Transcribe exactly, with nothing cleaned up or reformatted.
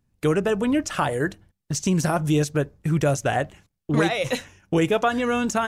Go to bed when you're tired. This seems obvious, but who does that? Wake, right. Wake up on your own time.